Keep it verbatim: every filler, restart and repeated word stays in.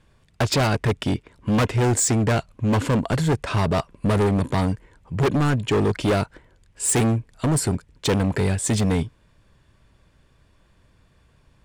ꯑꯆꯥ ꯑꯊꯛꯀꯤ ꯃꯊꯦꯜꯁꯤꯡꯗ ꯃꯐꯝ ꯑꯗꯨꯗ ꯊꯥꯕ ꯃꯔꯣꯏ ꯃꯄꯥꯡ, ꯚꯨꯠ ꯃꯥ ꯖꯣꯂꯣꯀꯤꯌꯥ, ꯁꯤꯡ ꯑꯃꯁꯨꯡ ꯆꯅꯝ ꯀꯌꯥ ꯁꯤꯖꯤꯟꯅꯩ꯫